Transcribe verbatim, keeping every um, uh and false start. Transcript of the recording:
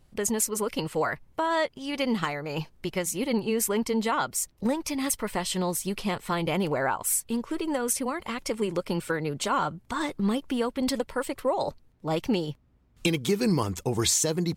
business was looking for. But you didn't hire me because you didn't use LinkedIn Jobs. LinkedIn has professionals you can't find anywhere else, including those who aren't actively looking for a new job, but might be open to the perfect role, like me. In a given month, over seventy